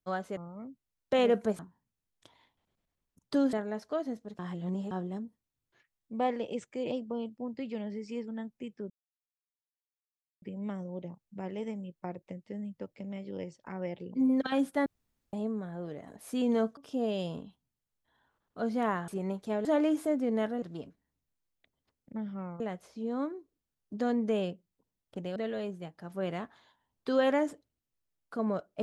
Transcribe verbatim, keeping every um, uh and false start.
va a ser, uh-huh. Pero pues tú sabes las cosas porque ah, lo ni hablan. Vale, es que ahí voy el punto y yo no sé si es una actitud inmadura, ¿vale? De mi parte, entonces necesito que me ayudes a verlo. No es tan inmadura, sino que, o sea, tiene que hablar. Saliste de una relación bien. Ajá. Relación donde, creo que lo desde acá afuera, tú eras como